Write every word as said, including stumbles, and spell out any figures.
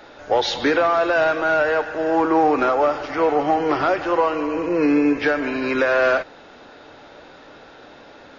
واصبر على ما يقولون واهجرهم هجرا جميلا.